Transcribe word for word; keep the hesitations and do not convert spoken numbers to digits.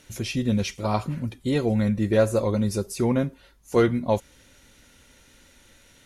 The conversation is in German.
verschiedene Sprachen und Ehrungen diverser Organisationen folgen auf